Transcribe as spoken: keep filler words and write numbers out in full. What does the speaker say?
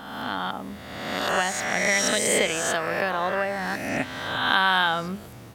Um, west, we're here in Switch City, so we're good all the way around. Um,